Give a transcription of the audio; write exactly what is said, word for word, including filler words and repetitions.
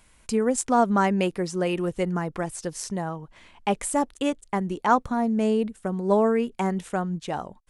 Dearest love my makers laid within my breast of snow, accept it and the Alpine maid from Laurie and from Joe.